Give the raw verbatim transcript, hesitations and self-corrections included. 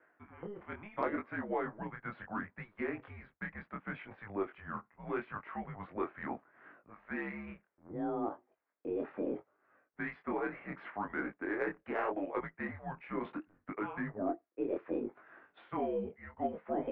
move the needle. I gotta tell you why I really disagree. The Yankees' biggest deficiency last year, last year truly was left field. They were awful. They still had Hicks for a minute. They had Gallo. I mean, they were just, they were awful. So you go from